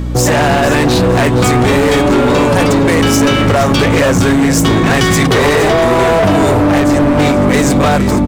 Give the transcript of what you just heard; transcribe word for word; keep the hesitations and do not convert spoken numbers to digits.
Раньше от тебя был, а теперь вся правда, я завис на тебе. Один миг, весь бар тут